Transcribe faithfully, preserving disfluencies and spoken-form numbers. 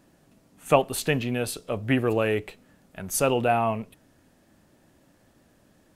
felt the stinginess of Beaver Lake and settled down.